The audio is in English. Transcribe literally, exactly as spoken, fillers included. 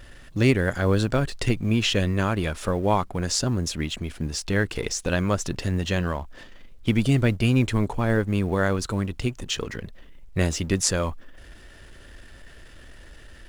Later, I was about to take Misha and Nadia for a walk when a summons reached me from the staircase that I must attend the general. He began by deigning to inquire of me where I was going to take the children, and as he did so,